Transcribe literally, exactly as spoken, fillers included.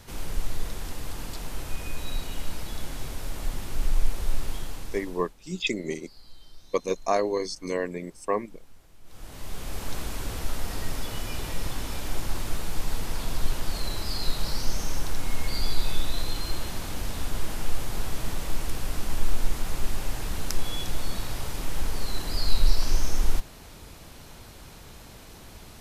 They were teaching me, but that I was learning from them.